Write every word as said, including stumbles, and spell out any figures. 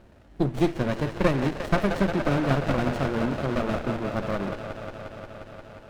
Objecte d'aquest premi s'ha d'executar al llarg de l'any següent al de la convocatòria.